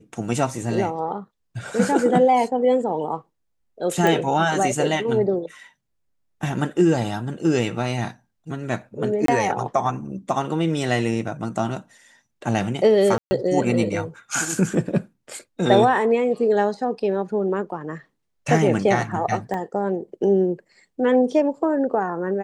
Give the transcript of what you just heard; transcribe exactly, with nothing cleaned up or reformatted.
ผมไม่ชอบซีซั่นเหรอแรก ไม่ชอบซีซั่นแรกชอบซีซั่นสองเหรอโอเคใช่เพราะว่าซีซั่ไว้เดี๋ยนแรกมัน วต้องไปดูอ่ะมันเอื่อยอ่ะมันเอื่อยไปอ่ะมันแบบมันมันเอื่อยไม่ได้เหรออ่ะบางตอนตอนก็ไม่มีอะไรเลยแบบบางตอนก็อะไรวะเนี่ยเออฟังเออเออพูดกันอย่างเดียว เออ เออแต่ว่าอันเนี้ยจริงๆแล้วชอบเกมออฟโทนมากกว่านะถ้าใช่เหมือนเปรียบเทียบกับ กันเหมือน House กัน of Dragon อืมมันเข้มข้นกว่ามัน